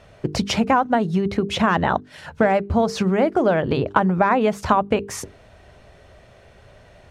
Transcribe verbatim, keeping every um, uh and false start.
to check out my YouTube channel, where I post regularly on various topics.